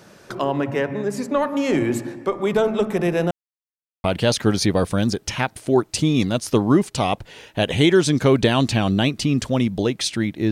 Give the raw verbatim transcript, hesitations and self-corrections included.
Armageddon. This is not news, but we don't look at it enough. Podcast courtesy of our friends at Tap fourteen. That's the rooftop at Haters and Co. downtown. nineteen twenty Blake Street is